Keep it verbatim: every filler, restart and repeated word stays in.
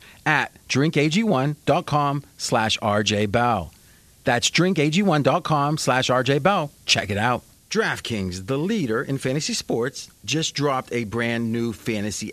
at drinkag1.com slash rjbell. That's drinkag1.com slash rjbell. Check it out. DraftKings, the leader in fantasy sports, just dropped a brand new fantasy